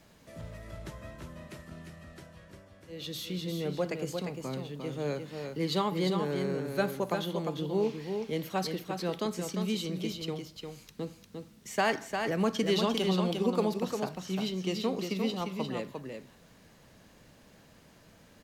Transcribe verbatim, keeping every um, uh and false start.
Je suis une boîte à questions. Quoi. Je veux dire, euh, les gens viennent euh, vingt fois par jour dans mon bureau. Il y a une phrase que je peux plus entendre, c'est Sylvie, j'ai une question. Donc, donc ça, ça, la moitié des gens qui rentrent dans mon bureau commencent par ça. Sylvie, j'ai une question ou Sylvie, j'ai un problème.